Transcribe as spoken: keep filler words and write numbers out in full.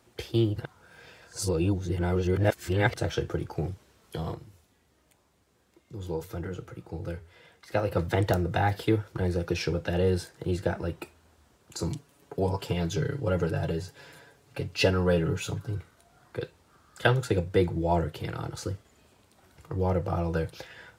teen, so used, and I was your nephew. That's actually pretty cool. Um, those little fenders are pretty cool there. He's got like a vent on the back here. I'm not exactly sure what that is. And he's got like some oil cans or whatever that is, like a generator or something. Good. Kind of looks like a big water can, honestly, or water bottle there.